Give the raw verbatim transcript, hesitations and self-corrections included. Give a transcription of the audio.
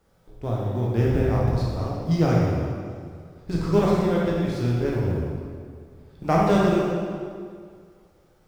또 아니고 내 배가 아파서다. 이 아이. 그래서 그걸 확인할 때도 있어요. 때로는. 남자들은